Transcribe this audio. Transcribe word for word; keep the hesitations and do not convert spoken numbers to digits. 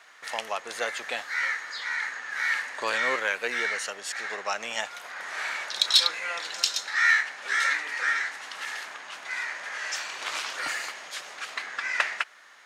Form वापस जा चुके हैं। कोहिनूर रह गई है बस, अब इसकी कुर्बानी है।